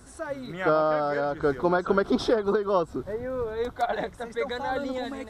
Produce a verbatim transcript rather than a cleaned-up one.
Sair. Caraca, como é, como é que enxerga o negócio? Aí o, aí o careca tá pegando a linha ali, né?